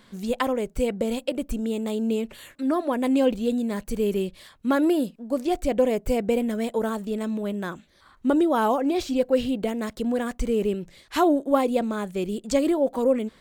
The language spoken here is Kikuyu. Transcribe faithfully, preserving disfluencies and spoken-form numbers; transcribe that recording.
thiĩ arorete mbere ĩndĩ ti mĩena-inĩ. No mwana nĩoririe nyina atĩrĩrĩ, mami, ngũthiĩ atĩa ndorete mbere nawe ũrathiĩ na mwena? Mami wao nĩecirie kwa ihinda na akĩmwĩra atĩrĩrĩ, hau waria matheri, njagĩrĩirwo gũkorwo nĩ